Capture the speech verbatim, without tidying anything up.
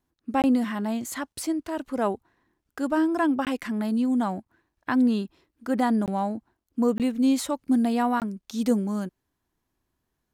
बायनो हानाय साबसिन तारफोराव गोबां रां बाहायखांनायनि उनाव आंनि गोदान न'आव मोब्लिबनि शक मोननायाव आं गिदोंमोन।